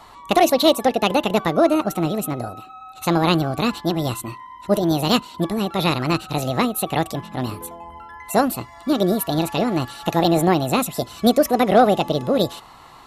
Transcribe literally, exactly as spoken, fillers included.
который случается только тогда, когда погода установилась надолго. С самого раннего утра небо ясно. Утренняя заря не пылает пожаром, она разливается кротким румянцем. Солнце не огнистое, не раскаленное, как во время знойной засухи, не тускло-багровое, как перед бурей,